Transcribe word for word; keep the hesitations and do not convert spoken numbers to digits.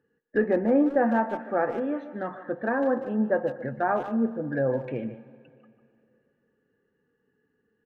De gemeente hat der foar earst noch fertrouwen yn dat it gebou iepen bliuwe kin.